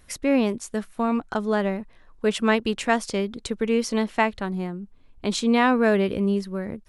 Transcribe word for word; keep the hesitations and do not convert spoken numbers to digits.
experience the form of letter which might be trusted to produce an effect on him, and she now wrote it in these words: